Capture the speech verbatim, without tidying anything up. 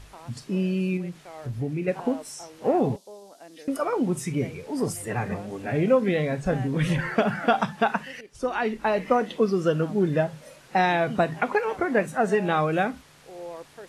ivumile Kutz. Oh, ngicabanga ukuthi ke uzosizela nokudla. You know mina ngiyathanda ukudla. So I I thought uzoza nokudla. Uh, but akhona ama products aze nawo la.